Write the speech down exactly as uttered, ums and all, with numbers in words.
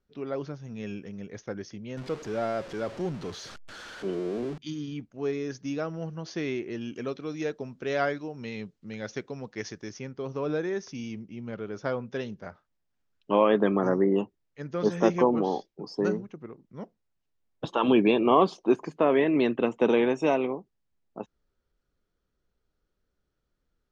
tú la usas en el, en el establecimiento, te da, te da puntos. Mm. Y pues, digamos, no sé, el, el otro día compré algo, me, me gasté como que setecientos dólares y, y me regresaron treinta. Ay, de maravilla. Entonces Está dije, como, pues, sí. no es mucho, pero, ¿no? Está muy bien, ¿no? Es es que está bien mientras te regrese algo.